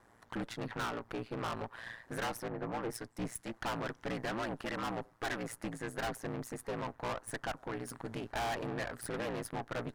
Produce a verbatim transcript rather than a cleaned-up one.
ključnih nalog, ki jih imamo. Zdravstveni domovi so tisti, kamor pridemo in kjer imamo prvi stik z zdravstvenim sistemom, ko se karkoli zgodi. In v Sloveniji smo upravičeni